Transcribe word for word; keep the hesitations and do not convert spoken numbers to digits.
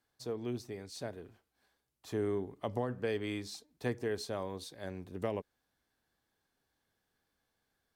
So lose the incentive to abort babies, take their cells, and develop